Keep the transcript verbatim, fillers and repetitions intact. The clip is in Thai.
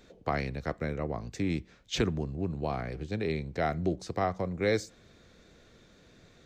ไปนะครับในระหว่างที่ชุลมุนวุ่นวายเพราะฉะนั้นเองการบุกสภาคองเกรส